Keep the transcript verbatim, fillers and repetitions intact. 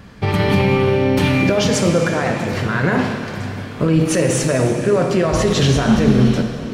Došli smo do kraja tretmana. Lice je sve upilo, ti osjećaš zategnuto